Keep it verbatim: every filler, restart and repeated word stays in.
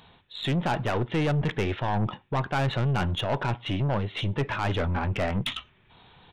選擇有遮陰的地方，或戴上能阻隔紫外線的太陽眼鏡。